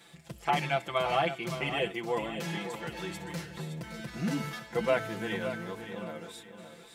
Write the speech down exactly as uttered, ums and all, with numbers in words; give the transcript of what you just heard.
Kind enough to my liking. He did. He wore women's jeans for at least three years. Mm-hmm. Go back to the video and you'll, you'll notice.